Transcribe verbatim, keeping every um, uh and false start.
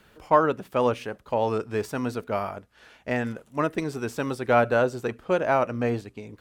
part of the fellowship called the Assemblies of God. And one of the things that the Assemblies of God does is they put out a Mezigin